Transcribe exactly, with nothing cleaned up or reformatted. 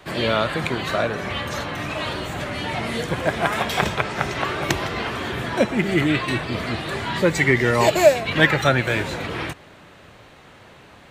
Yeah, I think you're excited. Such a good girl. Make a funny face.